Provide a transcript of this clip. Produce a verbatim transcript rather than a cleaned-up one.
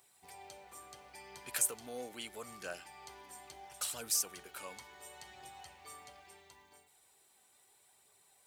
Because the more we wonder, the closer we become.